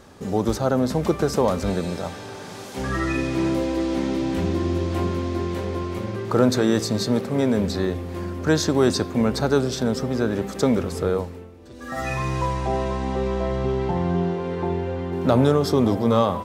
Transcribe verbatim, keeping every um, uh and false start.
모두 사람의 손끝에서 완성됩니다. 그런 저희의 진심이 통했는지 프레시고의 제품을 찾아주시는 소비자들이 부쩍 늘었어요. 남녀노소 누구나